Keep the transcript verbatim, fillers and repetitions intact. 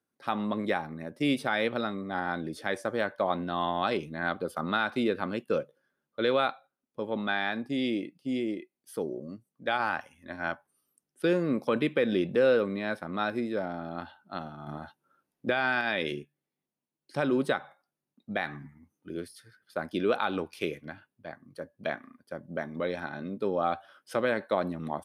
ทำบางอย่างเนี่ยที่ใช้พลังงานหรือใช้ทรัพยากรน้อยนะครับแต่สามารถที่จะทำให้เกิดเขาเรียกว่า performance ที่ที่สูงได้นะครับซึ่งคนที่เป็น leader ตรงนี้สามารถที่จะได้ถ้ารู้จักแบ่งหรือภาษาอังกฤษเรียกว่า allocate นะแบ่งจัดแบ่งจัดแบ่งบริหารตัวทรัพยากรอย่างเหมาะ